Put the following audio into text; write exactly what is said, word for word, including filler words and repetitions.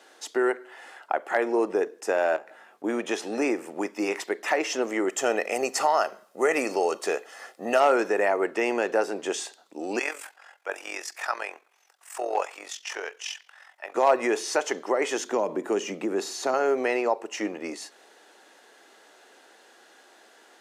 Spirit, I pray, Lord, that uh, we would just live with the expectation of your return at any time. Ready, Lord, to know that our Redeemer doesn't just live, but he is coming for his church. And God, you're such a gracious God because you give us so many opportunities